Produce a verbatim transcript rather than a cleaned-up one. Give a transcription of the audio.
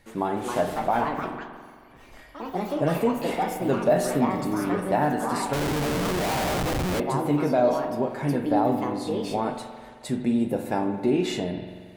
mindset vibrant. But I think the best thing to do with that is to start right? to think about what kind of values you want to be the foundation